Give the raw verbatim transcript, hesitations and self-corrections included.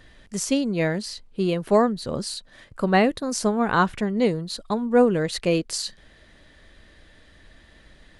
The seniors, he informs us, come out on summer afternoons on roller skates.